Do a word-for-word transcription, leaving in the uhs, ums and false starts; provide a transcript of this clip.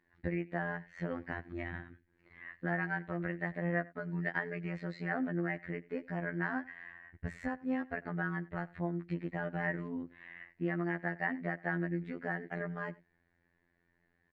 Berita selengkapnya. Larangan pemerintah terhadap penggunaan media sosial menuai kritik karena pesatnya perkembangan platform digital baru. Dia mengatakan data menunjukkan remaja